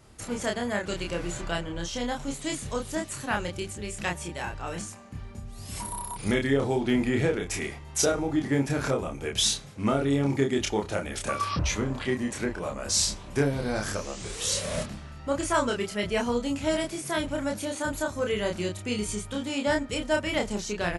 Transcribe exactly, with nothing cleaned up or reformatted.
სხვისა და ნარკოტიკების უკანონო შენახვისთვის ოცდათხრამეტი წლის კაცი დააკავეს. Media Holding-ი ჰერეთი წარმოგიდგენთ ახალ ამბებს მარიამ გეგეჭკორთან ერთად. ჩვენ ვყიდით რეკლამას და რა ახალ ამბებს. მოგესალმებით Media Holding ჰერეთის საინფორმაციო სამსახური რადიო თბილისის სტუდიიდან პირდაპირ ეთერში